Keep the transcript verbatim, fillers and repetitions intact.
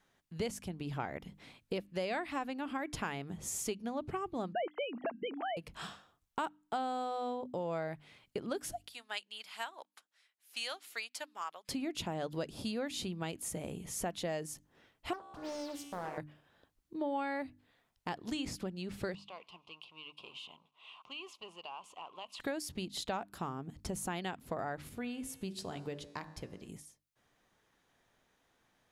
This can be hard. If they are having a hard time, signal a problem by saying something like, uh-oh, or it looks like you might need help. Feel free to model to your child what he or she might say, such as, help please, or more, at least when you first start attempting communication. Please visit us at lets grow speech dot com to sign up for our free speech language activities.